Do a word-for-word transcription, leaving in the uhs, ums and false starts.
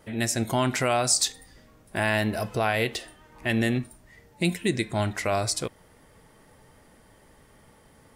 brightness and contrast and apply it, and then increase the contrast.